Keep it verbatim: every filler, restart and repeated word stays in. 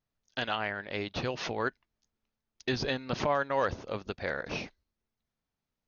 an Iron Age hill fort, is in the far north of the parish.